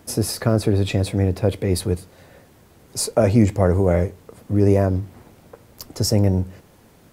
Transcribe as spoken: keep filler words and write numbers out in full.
This concert is a chance for me to touch base with a huge part of who I really am, to sing in